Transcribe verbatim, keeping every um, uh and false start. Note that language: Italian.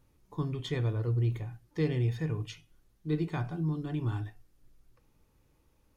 Conduceva la rubrica "Teneri e feroci" dedicata al mondo animale.